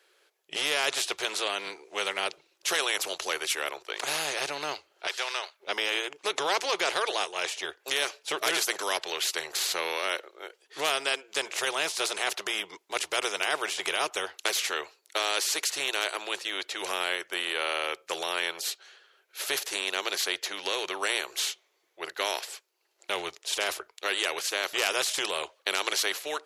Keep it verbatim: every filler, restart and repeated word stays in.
Yeah, it just depends on whether or not Trey Lance won't play this year. I don't think. I, I don't know. I don't know. I mean, look, Garoppolo got hurt a lot last year. Yeah, so I just think Garoppolo stinks. So, uh, well, and then then Trey Lance doesn't have to be much better than average to get out there. That's true. Uh, sixteen, I, I'm with you. Too high. The uh, the Lions. Fifteen, I'm going to say too low. The Rams with Goff. No, with Stafford. Uh, yeah, with Stafford. Yeah, that's too low. And I'm going to say fourteen.